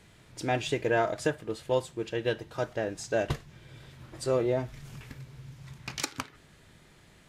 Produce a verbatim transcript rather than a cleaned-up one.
It's managed to take it out, except for those floats, which I did to cut that instead. So yeah.